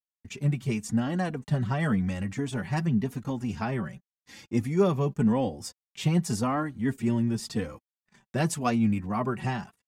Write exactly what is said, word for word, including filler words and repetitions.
which indicates nine out of ten hiring managers are having difficulty hiring. If you have open roles, chances are you're feeling this too. That's why you need Robert Half.